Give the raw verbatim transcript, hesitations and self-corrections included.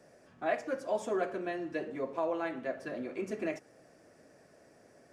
Now, experts also recommend that your power line adapter and your interconnect